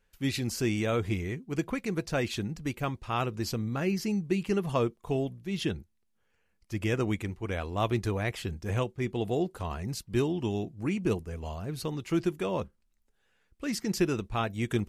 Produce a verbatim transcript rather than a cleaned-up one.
Vision C E O here with a quick invitation to become part of this amazing beacon of hope called Vision. Together we can put our love into action to help people of all kinds build or rebuild their lives on the truth of God. Please consider the part you can